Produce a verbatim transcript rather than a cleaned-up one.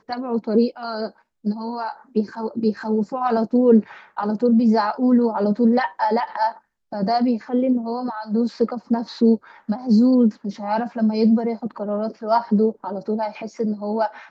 اتبعوا طريقة ان هو بيخو... بيخوفوه على طول، على طول بيزعقوا له على طول، لا لا. فده بيخلي ان هو ما عندوش ثقة في نفسه، مهزوز، مش هيعرف لما يكبر ياخد قرارات لوحده، على طول هيحس ان هو